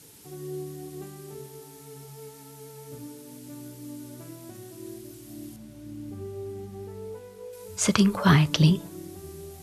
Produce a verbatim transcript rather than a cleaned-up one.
Sitting quietly,